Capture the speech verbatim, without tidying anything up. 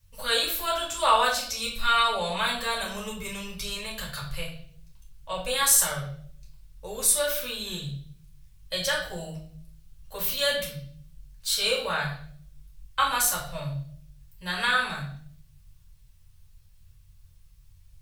Kwayifo dodo a wagidi pa wo manga na munu binum din ne kakape. Obi asaro. Owusu afiri. Ejako. Kofi Adu. Chewa. Amasapon. Nanama.